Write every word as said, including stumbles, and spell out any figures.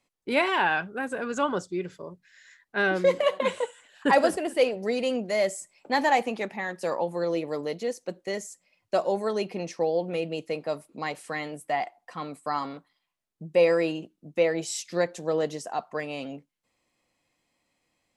Yeah, that's, it was almost beautiful. Um, I was going to say, reading this, not that I think your parents are overly religious, but this, the overly controlled made me think of my friends that come from very, very strict religious upbringing